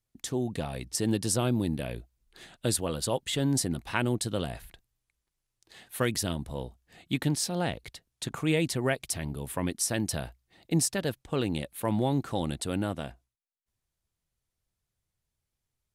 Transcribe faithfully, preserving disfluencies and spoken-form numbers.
tool guides in the design window, as well as options in the panel to the left. For example, you can select to create a rectangle from its center, instead of pulling it from one corner to another.